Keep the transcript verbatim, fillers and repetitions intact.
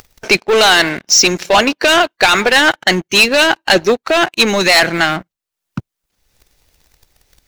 articulant simfònica, cambra, antiga, educa i moderna.